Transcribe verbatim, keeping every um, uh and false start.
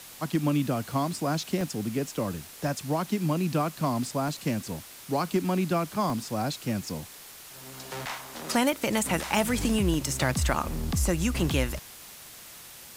rocketmoney.com slash cancel to get started. That's rocketmoney.com slash cancel. rocketmoney.com slash cancel. Planet Fitness has everything you need to start strong, so you can give